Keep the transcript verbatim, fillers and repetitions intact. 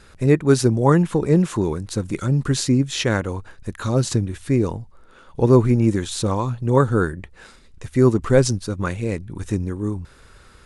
and it was the mournful influence of the unperceived shadow that caused him to feel, although he neither saw nor heard, to feel the presence of my head within the room.